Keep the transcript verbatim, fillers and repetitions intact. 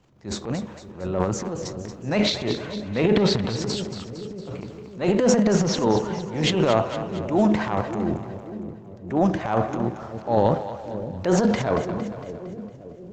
తీసుకొని వెళ్ళవలసి వచ్చింది. Next negative sentences. నెగటివ్ సెంటెన్సెస్లో యూజువల్గా don't have to, don't have to or doesn't have to,